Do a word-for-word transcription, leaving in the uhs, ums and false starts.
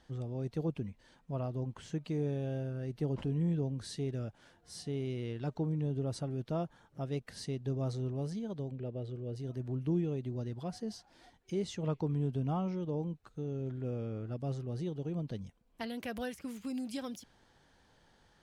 nous avons été retenus. Voilà, donc ce qui a été retenu, donc c'est la commune de la Salvetat avec ses deux bases de loisirs, donc la base de loisirs des Boules-d'Ouire et du Bois des Brasses, et sur la commune de Nanges, donc euh, le, la base de loisirs de Rue Montagnier. Alain Cabrel, est-ce que vous pouvez nous dire un petit peu